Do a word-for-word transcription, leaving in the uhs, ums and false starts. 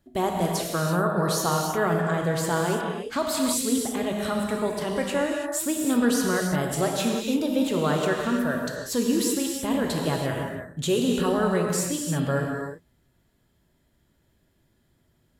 Bed that's firmer or softer on either side helps you sleep at a comfortable temperature. Sleep Number smart beds let you individualize your comfort, so you sleep better together. J D Power ranks Sleep Number